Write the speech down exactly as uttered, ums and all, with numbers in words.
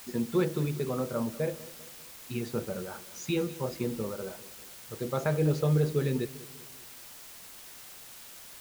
dicen, tú estuviste con otra mujer, y eso es verdad, cien por ciento verdad. Lo que pasa es que los hombres suelen decir,